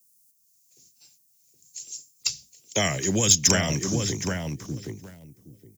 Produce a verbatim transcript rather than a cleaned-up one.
Uh, it was drown. It was drown proofing.